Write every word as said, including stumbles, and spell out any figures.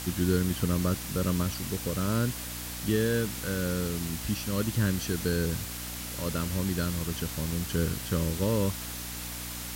وجود داره میتونن بعد برن مشروب بخورن. یه پیشنهادی که همیشه به آدم ها میدن، حالا چه خانم چه چه آقا،